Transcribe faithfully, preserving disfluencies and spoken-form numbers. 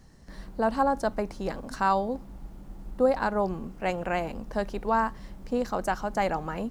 แล้วถ้าเราจะไปเถียงเขาด้วยอารมณ์แรงๆเธอคิดว่าพี่เขาจะเข้าใจเราไหม